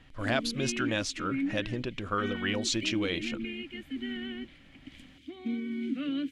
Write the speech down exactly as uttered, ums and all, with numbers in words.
Perhaps Mister Nestor had hinted to her the real situation.